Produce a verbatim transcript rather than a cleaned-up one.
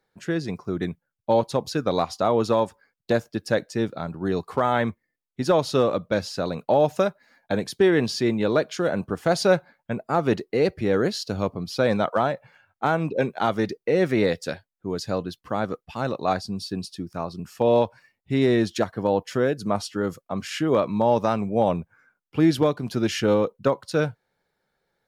documentaries, including Autopsy, The Last Hours of, Death Detective, and Real Crime. He's also a best-selling author, an experienced senior lecturer and professor, an avid apiarist, I hope I'm saying that right, and an avid aviator who has held his private pilot license since two thousand four. He is jack of all trades, master of, I'm sure, more than one. Please welcome to the show, Doctor